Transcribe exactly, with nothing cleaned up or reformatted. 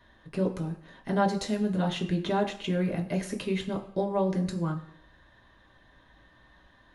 guilt though, and I determined that I should be judge, jury, and executioner all rolled into one.